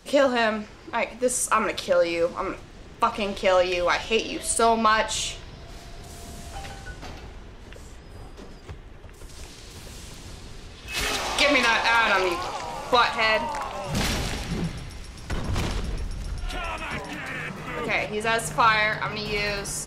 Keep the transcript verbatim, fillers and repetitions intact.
Kill him. I, this, I'm gonna kill you. I'm gonna fucking kill you. I hate you so much. Give me that out on me, butthead. Okay, he's as fire. I'm gonna use